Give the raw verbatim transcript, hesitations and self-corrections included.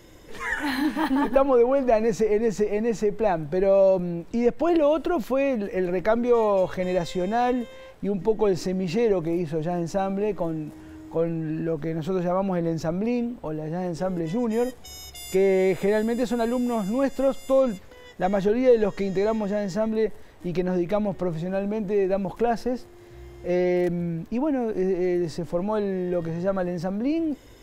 Estamos de vuelta en ese, en ese, en ese plan. Pero, y después lo otro fue el, el recambio generacional y un poco el semillero que hizo Jazz Ensemble con, con lo que nosotros llamamos el ensamblín o la Jazz Ensemble Junior, que generalmente son alumnos nuestros. Todo, la mayoría de los que integramos Jazz Ensemble y que nos dedicamos profesionalmente damos clases. Eh, y bueno, eh, se formó el, lo que se llama el ensamblín.